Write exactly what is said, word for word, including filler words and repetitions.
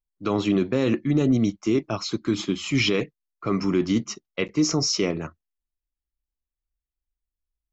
dans une belle unanimité parce que ce sujet, comme vous le dites, est essentiel.